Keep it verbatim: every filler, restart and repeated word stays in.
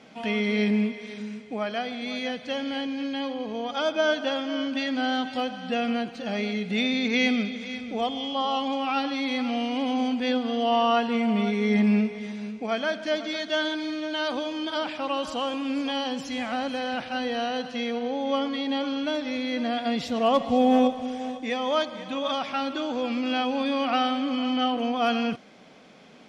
ولن يتمنوه أبدا بما قدمت أيديهم والله عليم بالظالمين ولتجدنهم أحرص الناس على حياة ومن الذين أشركوا يود أحدهم لو يعمر ألف